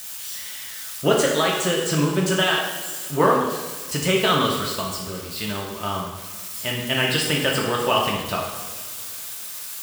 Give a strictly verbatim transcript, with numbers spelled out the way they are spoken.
What's it like to, to move into that world, to take on those responsibilities, you know? Um, and, and I just think that's a worthwhile thing to talk about.